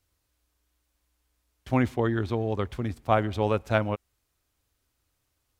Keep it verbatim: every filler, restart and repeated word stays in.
twenty-four years old or twenty-five years old at the time.